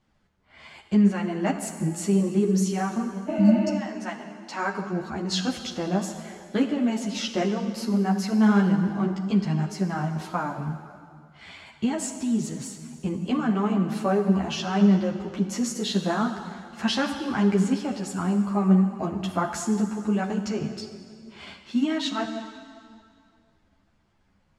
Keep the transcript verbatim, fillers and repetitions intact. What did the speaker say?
In seinen letzten zehn Lebensjahren nimmt er in seinem Tagebuch eines Schriftstellers regelmäßig Stellung zu nationalen und internationalen Fragen. Erst dieses in immer neuen Folgen erscheinende publizistische Werk verschafft ihm ein gesichertes Einkommen und wachsende Popularität. Hier schreibt